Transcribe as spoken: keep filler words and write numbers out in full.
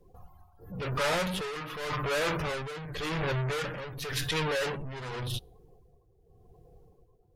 The car sold for twelve thousand three hundred sixty-nine euros.